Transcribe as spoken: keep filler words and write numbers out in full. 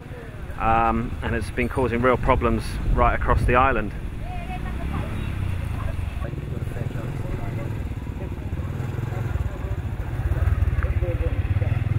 um, and it's been causing real problems right across the island.